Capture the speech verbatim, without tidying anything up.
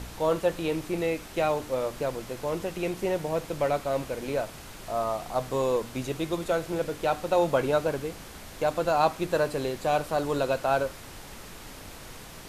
कौन सा टीएमसी ने क्या क्या बोलते हैं कौन सा टीएमसी ने बहुत बड़ा काम कर लिया, अब बीजेपी को भी चांस मिला, पर क्या पता वो बढ़िया कर दे, क्या पता आपकी तरह चले, चार साल वो लगातार